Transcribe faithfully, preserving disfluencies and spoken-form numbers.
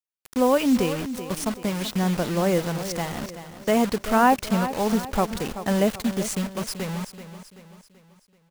Law indeed was something which none but lawyers understand. They had deprived him of all his property and left him to sink or swim.